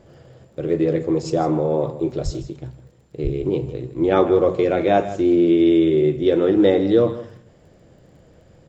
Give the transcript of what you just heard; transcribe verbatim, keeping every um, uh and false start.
per vedere come siamo in classifica. E niente, mi auguro che i ragazzi diano il meglio.